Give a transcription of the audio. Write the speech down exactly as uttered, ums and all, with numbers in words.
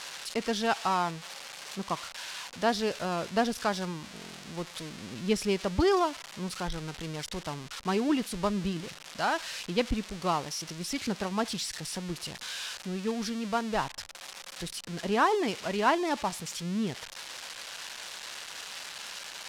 это же, а, ну как, даже, а, даже, скажем, вот если это было, ну, скажем, например, что там, мою улицу бомбили, да, и я перепугалась, это действительно травматическое событие, но ее уже не бомбят. То есть реальной, реальной опасности нет.